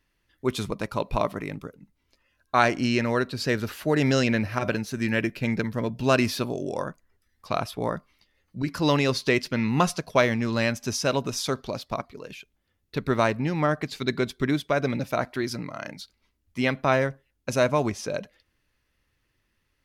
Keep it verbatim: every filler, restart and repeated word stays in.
which is what they called poverty in Britain, that is in order to save the forty million inhabitants of the United Kingdom from a bloody civil war, class war, we colonial statesmen must acquire new lands to settle the surplus population, to provide new markets for the goods produced by them in the factories and mines. The empire, as I have always said,